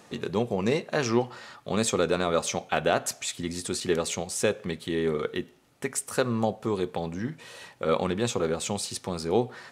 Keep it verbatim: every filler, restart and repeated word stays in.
Et donc on est à jour. On est sur la dernière version à date, puisqu'il existe aussi la version sept, mais qui est, euh, est extrêmement peu répandue. Euh, on est bien sur la version six point zéro.